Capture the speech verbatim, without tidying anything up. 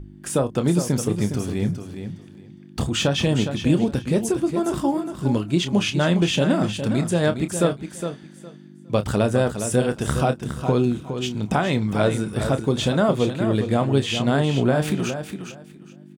קסר, תמיד עושים סרטים טובים. תחושה שהם הגבירו את הקצב בזמן האחרון? זה מרגיש כמו שניים בשנה. תמיד זה היה פיקסאר. בהתחלה זה היה סרט אחד כל שנתיים, ואז אחד כל שנה, אבל כאילו לגמרי שניים, אולי אפילו